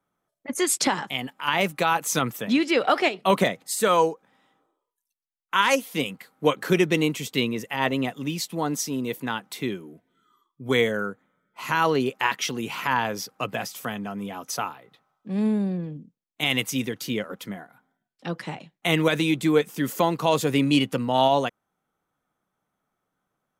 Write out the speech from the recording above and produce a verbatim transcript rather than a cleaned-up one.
This is tough. And I've got something. You do. Okay. Okay. So I think what could have been interesting is adding at least one scene, if not two, where Hallie actually has a best friend on the outside. Mm. And it's either Tia or Tamara. Okay. And whether you do it through phone calls or they meet at the mall, like